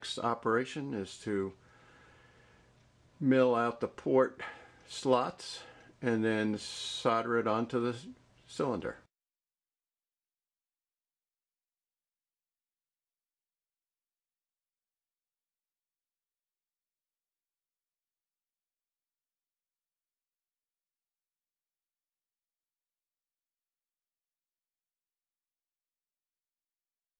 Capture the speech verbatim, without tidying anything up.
Next operation is to mill out the port slots and then solder it onto the cylinder.